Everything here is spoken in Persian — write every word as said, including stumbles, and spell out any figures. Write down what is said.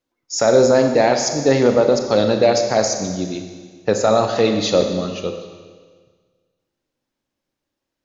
سر زنگ درس میدهی و بعد از پایان درس پس میگیری. پسرم خیلی شادمان شد.